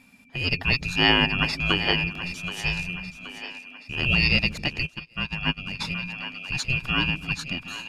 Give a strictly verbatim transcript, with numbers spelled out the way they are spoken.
I had a great desire and rest of my head and rest of my head. And I had expected further revelation, asking for other footsteps.